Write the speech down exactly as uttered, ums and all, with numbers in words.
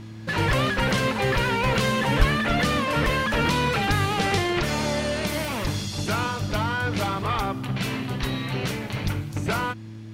Sometimes I'm up. Some